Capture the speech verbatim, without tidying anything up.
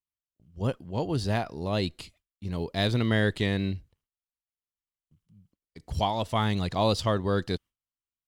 what what was that like, you know, as an American, qualifying, like all this hard work to